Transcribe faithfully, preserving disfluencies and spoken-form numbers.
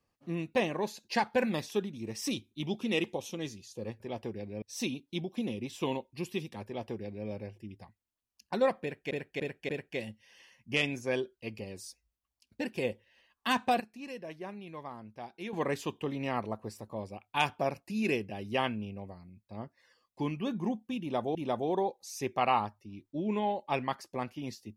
Penrose ci ha permesso di dire sì, i buchi neri possono esistere, la teoria della... sì, i buchi neri sono giustificati, la teoria della relatività. Allora perché, perché, perché, perché Genzel e Gas? Perché a partire dagli anni novanta, e io vorrei sottolinearla questa cosa, a partire dagli anni novanta, con due gruppi di lavoro, di lavoro separati, uno al Max Planck Institute